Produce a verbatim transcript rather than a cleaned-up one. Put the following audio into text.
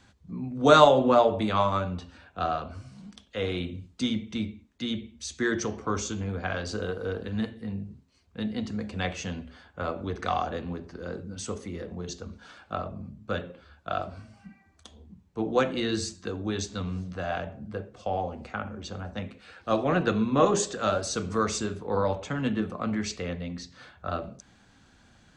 well, well beyond uh, a deep, deep, deep spiritual person who has a, a, an, an, an intimate connection uh, with God and with uh, Sophia and wisdom. Um, but uh, but what is the wisdom that that Paul encounters? And I think uh, one of the most uh, subversive or alternative understandings uh,